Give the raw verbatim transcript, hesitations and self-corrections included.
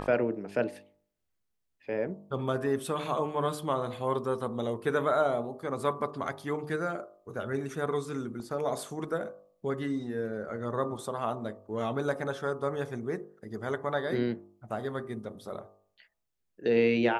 فرود مفلفل. فاهم؟ طب ما دي بصراحة أول مرة أسمع عن الحوار ده. طب ما لو كده بقى ممكن أظبط معاك يوم كده وتعمل لي فيها الرز اللي بلسان العصفور ده، وأجي آه، أجربه بصراحة عندك، وأعمل لك أنا شوية بامية في البيت أجيبها لك وأنا جاي. امم هتعجبك جدا بصراحة.